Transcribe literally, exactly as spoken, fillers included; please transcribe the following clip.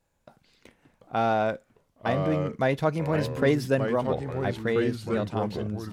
Uh, I'm doing my talking point uh, is praise then grumble. I praise Neil Thompson's